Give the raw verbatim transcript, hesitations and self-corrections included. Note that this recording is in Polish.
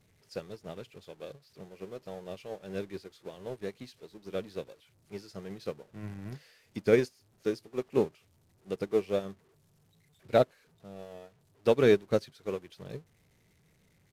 Chcemy znaleźć osobę, z którą możemy tą naszą energię seksualną w jakiś sposób zrealizować. Nie ze samymi sobą. Mhm. I to jest, to jest w ogóle klucz. Dlatego, że brak e, dobrej edukacji psychologicznej